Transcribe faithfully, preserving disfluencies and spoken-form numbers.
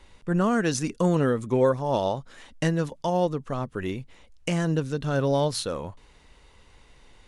Bernard is the owner of Gore Hall and of all the property and of the title also.